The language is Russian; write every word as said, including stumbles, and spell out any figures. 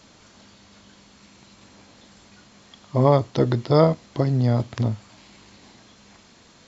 а тогда понятно